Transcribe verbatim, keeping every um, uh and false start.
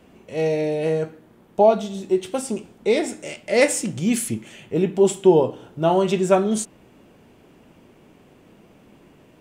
é, pode... É, tipo assim, esse, esse GIF ele postou na onde eles anunciam